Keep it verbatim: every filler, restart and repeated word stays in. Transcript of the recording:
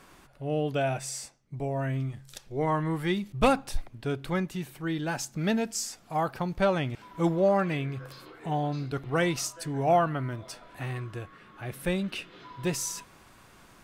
Old ass, boring war movie. But the twenty-three last minutes are compelling. A warning on the race to armament. And I think this